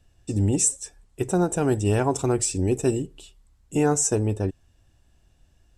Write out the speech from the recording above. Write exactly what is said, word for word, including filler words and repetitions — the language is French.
L'oxyde mixte est un intermédiaire entre un oxyde métallique et un sel métallique.